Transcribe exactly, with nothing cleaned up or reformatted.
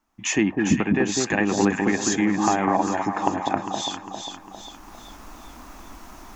cheap, but it is scalable if we assume hierarchical contexts.